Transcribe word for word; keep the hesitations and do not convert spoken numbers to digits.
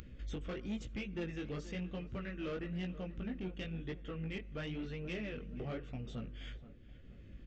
So for each peak there is a Gaussian component, Lorentzian component. You can determine it by using a void function.